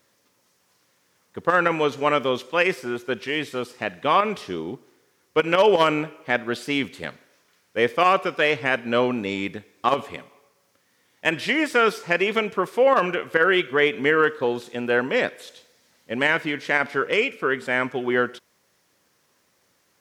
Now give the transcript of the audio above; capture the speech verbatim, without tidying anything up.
Capernaum was one of those places that Jesus had gone to, but no one had received him. They thought that they had no need of him. And Jesus had even performed very great miracles in their midst. In Matthew chapter eight, for example, we are told